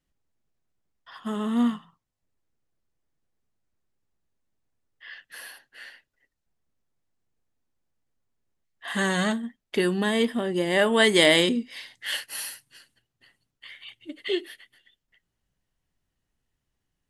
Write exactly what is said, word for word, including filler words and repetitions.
À, hả? Triệu Mây thôi ghẻ quá vậy.